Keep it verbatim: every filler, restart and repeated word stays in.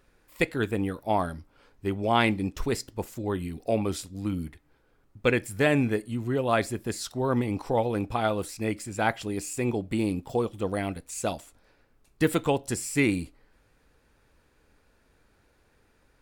thicker than your arm. They wind and twist before you, almost lewd. But it's then that you realize that this squirming, crawling pile of snakes is actually a single being coiled around itself. Difficult to see,